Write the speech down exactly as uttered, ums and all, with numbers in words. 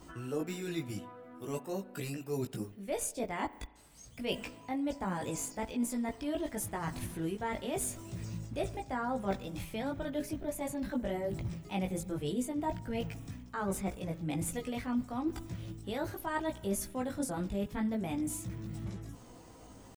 Lobby ulibi, roko kring go-to. Wist je dat kwik een metaal is dat in zijn natuurlijke staat vloeibaar is? Dit metaal wordt in veel productieprocessen gebruikt en het is bewezen dat kwik, als het in het menselijk lichaam komt, heel gevaarlijk is voor de gezondheid van de mens.